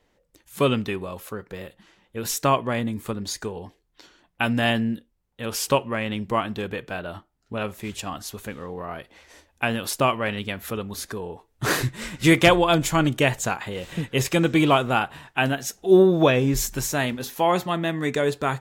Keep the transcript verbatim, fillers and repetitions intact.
Fulham do well for a bit. It'll start raining, Fulham score. And then it'll stop raining, Brighton do a bit better. We'll have a few chances, we'll think we're all right. And it'll start raining again, Fulham will score. Do you get what I'm trying to get at here? It's going to be like that. And that's always the same. As far as my memory goes back,